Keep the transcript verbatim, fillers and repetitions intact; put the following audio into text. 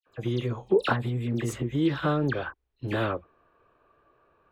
abaireho abeebembezi b'eihanga n'aba.